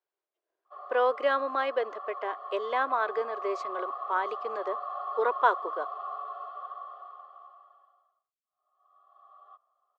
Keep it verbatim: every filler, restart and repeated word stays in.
പ്രോഗ്രാമുമായി ബന്ധപ്പെട്ട എല്ലാ മാർഗനിർദ്ദേശങ്ങളും പാലിക്കുന്നത് ഉറപ്പാക്കുക.